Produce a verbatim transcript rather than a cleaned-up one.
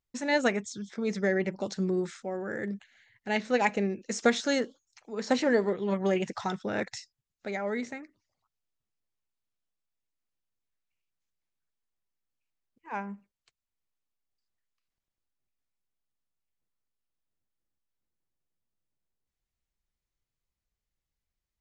person is. Like it's for me, it's very, very difficult to move forward. And I feel like I can, especially especially when we're relating to conflict. But yeah, what were you saying? Yeah.